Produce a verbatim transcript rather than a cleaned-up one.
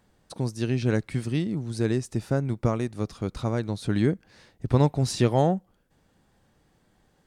Est-ce qu'on se dirige à la cuverie où vous allez, Stéphane, nous parler de votre travail dans ce lieu. Et pendant qu'on s'y rend,